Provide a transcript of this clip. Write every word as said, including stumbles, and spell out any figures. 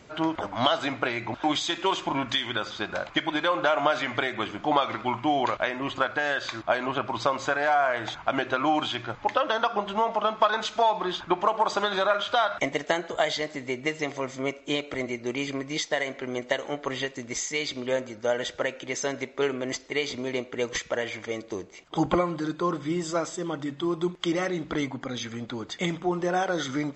mais emprego, os setores produtivos da sociedade, que poderiam dar mais empregos, como a agricultura, a indústria têxtil, a indústria de produção de cereais, a metalúrgica. Portanto, ainda continuam, portanto, parentes pobres do próprio Orçamento Geral do Estado. Entretanto, a agente de Desenvolvimento e Empreendedorismo diz estar a implementar um projeto de seis milhões de dólares para a criação de pelo menos três mil empregos para a juventude. O plano diretor visa, acima de tudo, criar emprego para a juventude, empoderar a juventude